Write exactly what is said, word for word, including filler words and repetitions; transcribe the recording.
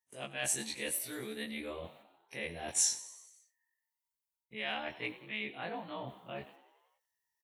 the message gets through, then you go, okay, that's, yeah, I think maybe, I don't know. I,